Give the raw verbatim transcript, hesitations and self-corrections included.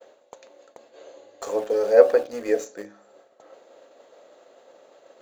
крутой рэп от невесты